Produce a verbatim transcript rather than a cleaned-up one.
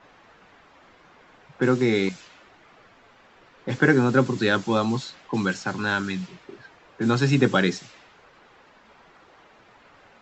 Espero que, espero que en otra oportunidad podamos conversar nuevamente, pues. No sé si te parece.